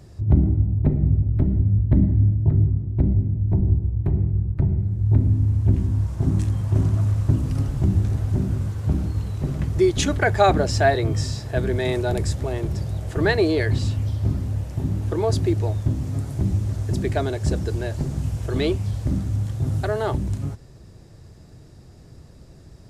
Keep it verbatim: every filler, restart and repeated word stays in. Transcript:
The Chupacabra sightings have remained unexplained for many years. For most people, it's become an accepted myth. For me, I don't know.